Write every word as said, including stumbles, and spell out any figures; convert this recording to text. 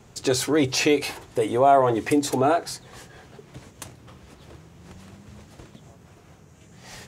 Just recheck that you are on your pencil marks.